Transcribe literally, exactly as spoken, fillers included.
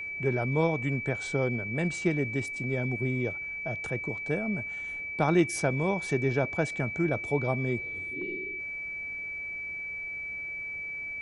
de la mort d'une personne, même si elle est destinée à mourir à très court terme, parler de sa mort, c'est déjà presque un peu la programmer.